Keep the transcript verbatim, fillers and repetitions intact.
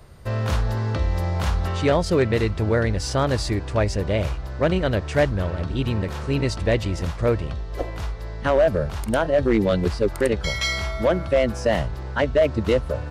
She also admitted to wearing a sauna suit twice a day, running on a treadmill and eating the cleanest veggies and protein. However, not everyone was so critical. One fan said, "I beg to differ.